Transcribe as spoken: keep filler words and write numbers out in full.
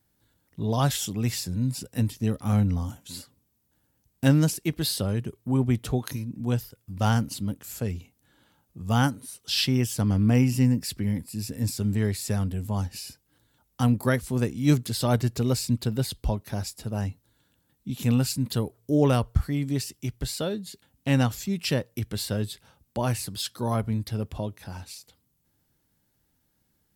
life's lessons into their own lives. In this episode, we'll be talking with Vance McPhee. Vance shares some amazing experiences and some very sound advice. I'm grateful that you've decided to listen to this podcast today. You can listen to all our previous episodes and our future episodes by subscribing to the podcast.